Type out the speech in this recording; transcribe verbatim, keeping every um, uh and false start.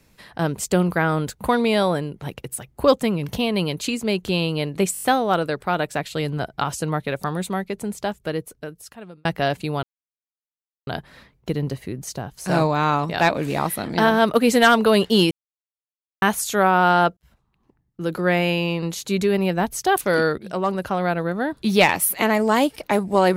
um, stone ground cornmeal, and like it's like quilting and canning and cheese making, and they sell a lot of their products actually in the Austin market at farmers markets and stuff. But it's it's kind of a mecca if you want to get into food stuff. So, oh wow, yeah. That would be awesome. Yeah. Um, okay, so now I'm going east. Bastrop, LaGrange. Do you do any of that stuff or along the Colorado River? Yes. And I like, I well, I